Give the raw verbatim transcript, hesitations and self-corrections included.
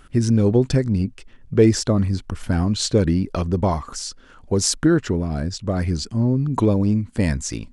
His noble technique, based on his profound study of the Bachs, was spiritualized by his own glowing fancy.